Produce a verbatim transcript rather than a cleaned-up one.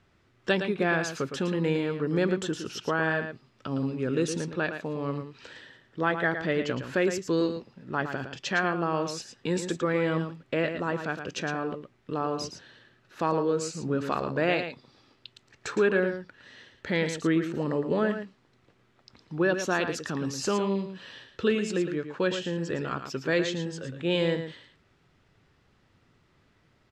Thank you guys for tuning in. Remember to subscribe on your listening platform. Like our page on Facebook, Life After Child Loss, Instagram, at Life After Child Loss. Follow us, we'll follow back. Twitter, Parents Grief one oh one. Website is coming soon. Please leave your questions and observations. Again,